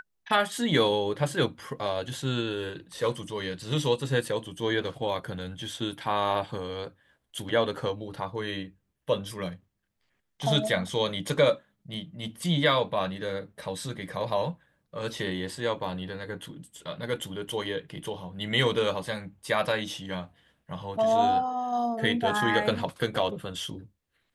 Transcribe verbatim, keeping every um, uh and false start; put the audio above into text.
它是有它是有 pro- 呃，就是小组作业，只是说这些小组作业的话，可能就是它和主要的科目它会分出来。就是讲哦说你这个你你既要把你的考试给考好，而且也是要把你的那个组呃那个组的作业给做好，你没有的好像加在一起啊，然后就是哦，可以明得出一个更白。好更高的分数。